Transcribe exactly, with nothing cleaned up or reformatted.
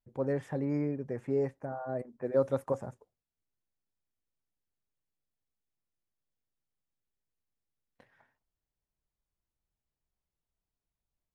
poder salir de fiesta, entre otras cosas.